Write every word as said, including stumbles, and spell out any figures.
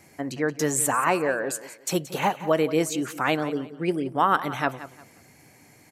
and your desires to get what it is you finally really want and have